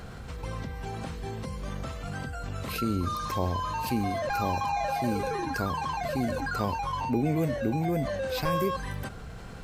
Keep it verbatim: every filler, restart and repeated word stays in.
Khỉ thỏ, khỉ thỏ, khỉ thỏ, khỉ thỏ. Đúng luôn, đúng luôn. Sang tiếp.